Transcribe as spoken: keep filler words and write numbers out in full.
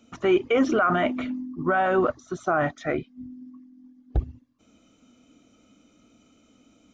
the Islamic Row Society.